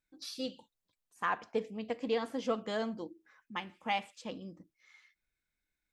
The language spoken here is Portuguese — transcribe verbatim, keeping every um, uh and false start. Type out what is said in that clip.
antigo, sabe? Teve muita criança jogando Minecraft ainda.